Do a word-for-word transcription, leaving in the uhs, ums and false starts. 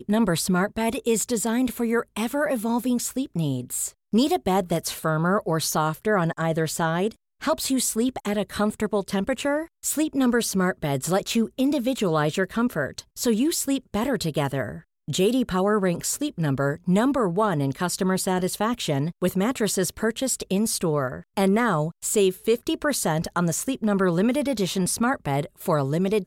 Sleep Number Smart Bed is designed for your ever-evolving sleep needs. Need a bed that's firmer or softer on either side? Helps you sleep at a comfortable temperature? Sleep Number Smart Beds let you individualize your comfort, so you sleep better together. J D Power ranks Sleep Number number one in customer satisfaction with mattresses purchased in-store. And now, save fifty percent on the Sleep Number Limited Edition Smart Bed for a limited